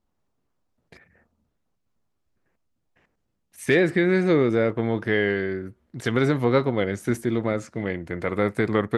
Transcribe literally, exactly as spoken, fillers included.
Sí, es que es eso, o sea, como que siempre se enfoca como en este estilo más, como de intentar darte el